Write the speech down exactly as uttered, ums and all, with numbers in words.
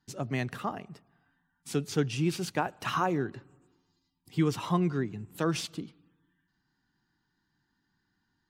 of mankind. So, so Jesus got tired. He was hungry and thirsty.